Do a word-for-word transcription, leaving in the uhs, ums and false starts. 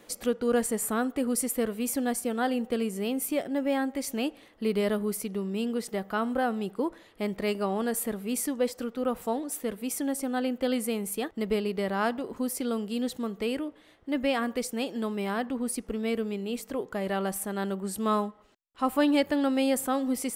Estrutura cessante do Serviço Nacional de Inteligência neve antes né lidera o Domingos da Câmara Amigo entrega uma serviço da estrutura F O N Serviço Nacional de Inteligência neve liderado o Longinos Monteiro neve antes né nomeado o primeiro-ministro Cairala Sanano Guzmão. A foi em nomeação do